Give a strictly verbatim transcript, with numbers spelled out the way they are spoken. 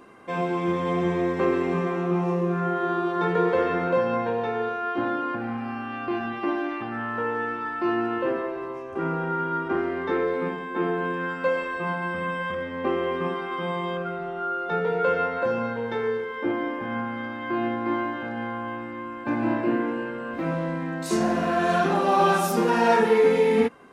Tell us, Mary.